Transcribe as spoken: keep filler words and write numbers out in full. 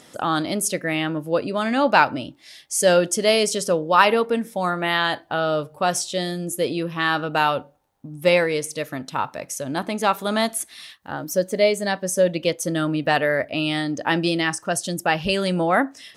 on Instagram of what you want to know about me. So today is just a wide open format of questions that you have about various different topics. So nothing's off limits. Um, so today's an episode to get to know me better. And I'm being asked questions by Haley Moore,